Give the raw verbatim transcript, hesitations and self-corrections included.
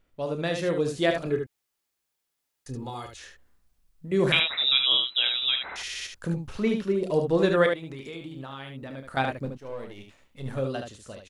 while the measure was yet under in March. New Hampshire, completely obliterating the eighty-nine Democratic majority in her legislature.